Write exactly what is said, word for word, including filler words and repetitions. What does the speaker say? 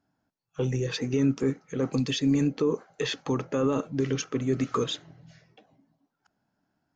Al día siguiente, el acontecimiento es portada de los periódicos.